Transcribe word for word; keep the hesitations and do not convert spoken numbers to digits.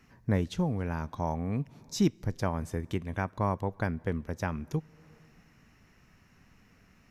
ในช่วงเวลาของชีพจรเศรษฐกิจนะครับก็พบกันเป็นประจำทุก